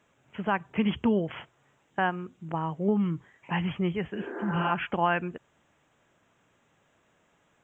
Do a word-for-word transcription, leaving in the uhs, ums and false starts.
zu sagen, finde ich doof. Ähm, warum? Weiß ich nicht, es ist zu haarsträubend.